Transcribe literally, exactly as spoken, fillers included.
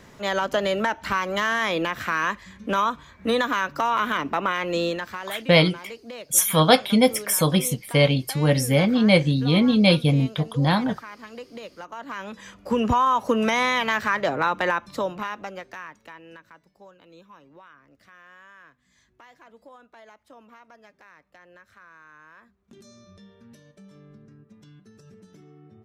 เนี่ยเราจะเน้นแบบทานง่ายนะคะเนาะนี่นะคะก็อาหารประมาณนี้นะคะและเดี๋ยวนะเด็กๆนะคะสวัสดีนักศึกษาสิบเทรีทวร์เซนอินาดียนินายันตุกนังนะคะทั้งเด็กๆแล้วก็ทั้งคุณพ่อคุณแม่นะคะเดี๋ยวเราไปรับชมภาพบรรยากาศกันนะคะทุกคนอันนี้หอยหวานค่ะไปค่ะทุกคนไปรับชมภาพบรรยากาศกันนะคะ